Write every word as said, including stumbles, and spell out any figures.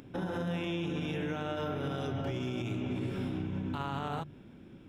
Ay Rabbi,